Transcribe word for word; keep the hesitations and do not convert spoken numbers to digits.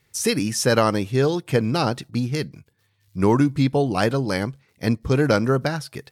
City set on a hill cannot be hidden, nor do people light a lamp and put it under a basket,